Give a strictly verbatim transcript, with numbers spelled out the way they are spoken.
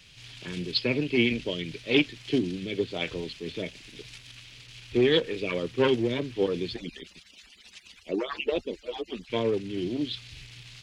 and seventeen point eight two megacycles per second. Here is our program for this evening. A roundup of home and foreign news,